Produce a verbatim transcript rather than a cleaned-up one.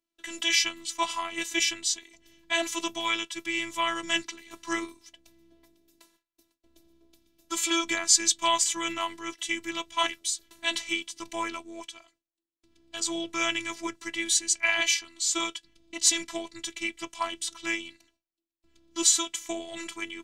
conditions for high efficiency and for the boiler to be environmentally approved. The flue gases pass through a number of tubular pipes and heat the boiler water. As all burning of wood produces ash and soot, it's important to keep the pipes clean. The soot formed when you